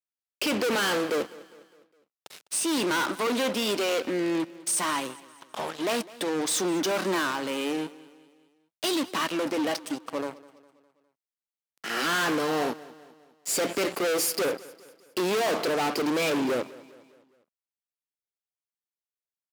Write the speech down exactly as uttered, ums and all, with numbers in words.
Che domande? Sì, ma voglio dire, mh, sai, ho letto su un giornale e le parlo dell'articolo. Ah, no, se è per questo, io ho trovato di meglio.